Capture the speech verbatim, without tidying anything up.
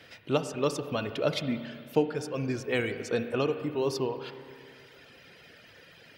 lots and lots of money to actually focus on these areas. And a lot of people also